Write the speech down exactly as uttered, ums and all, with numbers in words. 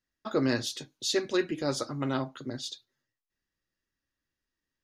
Alchemist, simply because I'm an alchemist.